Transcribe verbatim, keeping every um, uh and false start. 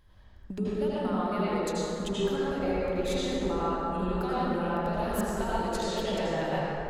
ਦੁਰਲੱਭ ਮਾਮਲਿਆਂ ਵਿੱਚ ਜੋਖਮ ਭਰੇ ਆਪਰੇਸ਼ਨ ਤੋਂ ਬਾਅਦ ਲੋਕਾਂ ਨੂੰ ਰਾਤ ਭਰ ਹਸਪਤਾਲ ਵਿੱਚ ਰੱਖਿਆ ਜਾਂਦਾ ਹੈ।